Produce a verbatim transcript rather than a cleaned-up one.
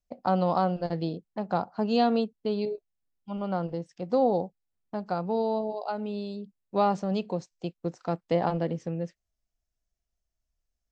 あの、編んだり、なんか、鍵編みっていうものなんですけど、なんか、棒編みは、そのにこスティック使って編んだりするんです。